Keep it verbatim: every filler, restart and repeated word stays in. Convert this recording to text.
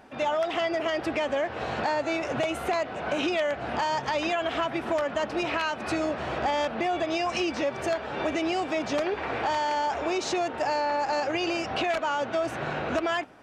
They are all hand in hand together. Uh, they, they said here uh, a year and a half before that we have to uh, build a new Egypt uh, with a new vision. Uh, we should uh, uh, really care about those the